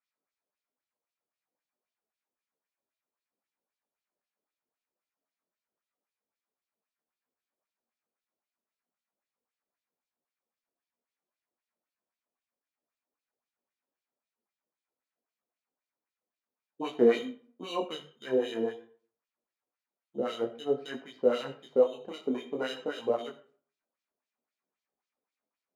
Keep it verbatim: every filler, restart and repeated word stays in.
Ok, no, pues, eh, la verdad que no sé, quizás, quizás busque la película esa de Marvel.